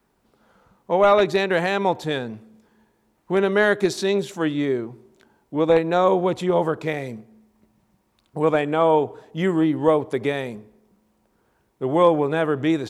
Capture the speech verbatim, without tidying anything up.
Oh, Alexander Hamilton, when America sings for you, will they know what you overcame? Will they know you rewrote the game? The world will never be the